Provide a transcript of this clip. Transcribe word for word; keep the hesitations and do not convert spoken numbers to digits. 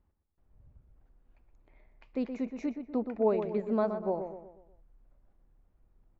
Ты чуть-чуть тупой, без мозгов.